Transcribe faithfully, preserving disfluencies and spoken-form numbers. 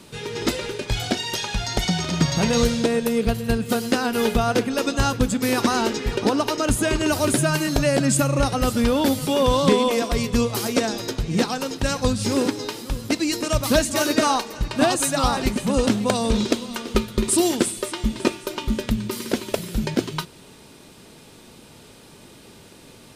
أنا والليل غنى الفنان وبارك لبنا أبو جميعان، والله عمر سين العرسان الليل شرع لضيوفه. ليلي عيد وأعياد يعلم دع وشوف، يبي يضرب حسن نسمع عليك فوق صوص.